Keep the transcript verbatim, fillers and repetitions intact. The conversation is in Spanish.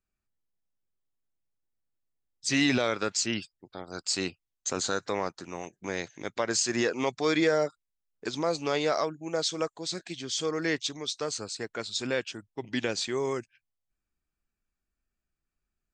Sí, la verdad sí, la verdad sí. Salsa de tomate, no, me, me parecería, no podría, es más, no hay alguna sola cosa que yo solo le eche mostaza, si acaso se le ha hecho en combinación.